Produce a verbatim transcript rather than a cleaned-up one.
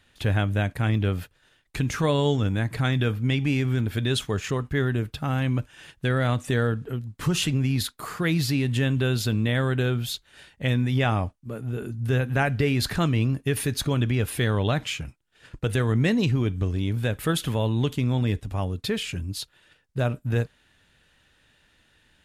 to have that kind of control and that kind of, maybe even if it is for a short period of time, they're out there pushing these crazy agendas and narratives. And yeah, the, the, that day is coming if it's going to be a fair election. But there were many who would believe that, first of all, looking only at the politicians, that that